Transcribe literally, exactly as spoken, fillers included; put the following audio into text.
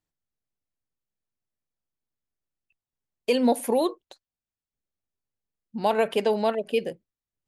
المفروض مرة كده ومرة كده.